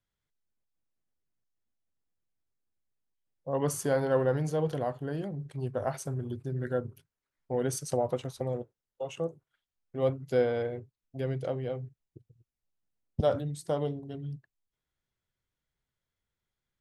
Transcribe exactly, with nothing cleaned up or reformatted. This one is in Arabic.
اه بس يعني لو لامين ظبط العقلية ممكن يبقى أحسن من الاتنين بجد. هو لسه سبعتاشر سنة ولا تمنتاشر. الواد آه، جامد أوي أوي. لا، ليه مستقبل جميل.